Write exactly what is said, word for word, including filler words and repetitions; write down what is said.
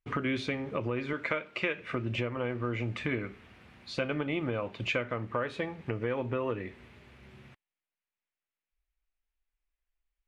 Producing a laser cut kit for the Gemini version two. Send them an email to check on pricing and availability.